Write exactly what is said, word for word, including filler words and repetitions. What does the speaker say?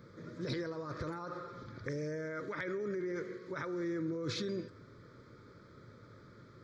lix iyo labaatanaad ee waxaynu u niri waxa weeye mooshin